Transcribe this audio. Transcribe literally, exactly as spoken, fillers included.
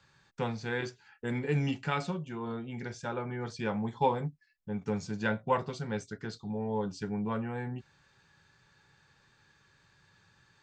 Entonces, en, en mi caso, yo ingresé a la universidad muy joven, entonces ya en cuarto semestre, que es como el segundo año de mi